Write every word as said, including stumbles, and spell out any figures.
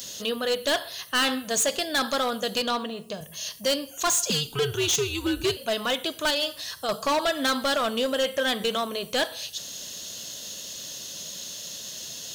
numerator and the second number on the denominator. Then first equivalent ratio you will get by multiplying a common number on numerator and denominator.